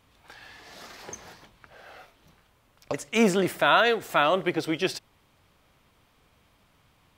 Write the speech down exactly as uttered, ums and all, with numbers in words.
It's easily found, found because we just